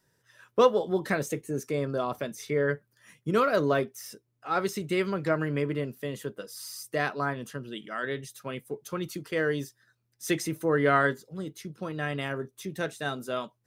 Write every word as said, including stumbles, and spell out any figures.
But we'll, we'll kind of stick to this game, the offense here. You know what I liked? Obviously, David Montgomery maybe didn't finish with the stat line in terms of the yardage. twenty-four, twenty-two carries, sixty-four yards, only a two point nine average, two touchdowns though.